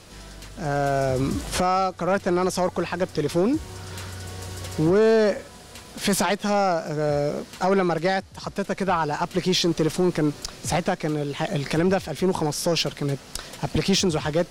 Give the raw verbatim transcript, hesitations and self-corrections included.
فقررت ان انا اصور كل حاجه بتليفون. وفي ساعتها اول لما رجعت حطيتها كده على ابلكيشن تليفون. كان ساعتها كان الكلام ده في ألفين وخمستاشر، كانت ابلكيشنز وحاجات